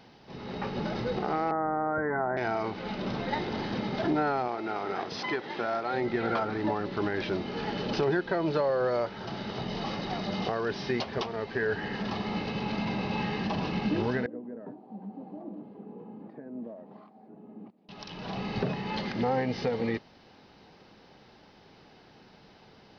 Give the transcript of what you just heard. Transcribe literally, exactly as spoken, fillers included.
I have. No, no, no. Skip that. I ain't giving out any more information. So here comes our uh, our receipt coming up here. And we're gonna go get our ten bucks. nine seventy.